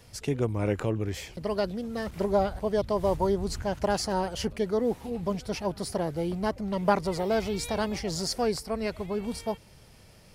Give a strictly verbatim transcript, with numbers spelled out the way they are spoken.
Marek Olbryś. Droga gminna, droga powiatowa, wojewódzka, trasa szybkiego ruchu, bądź też autostradę i na tym nam bardzo zależy i staramy się ze swojej strony jako województwo